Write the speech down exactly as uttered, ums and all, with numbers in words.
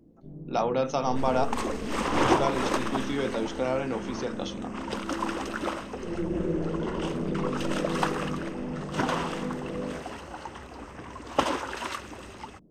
Laboratza Ganbara, Euskal Instituzio eta Euskararen ofizialtasuna.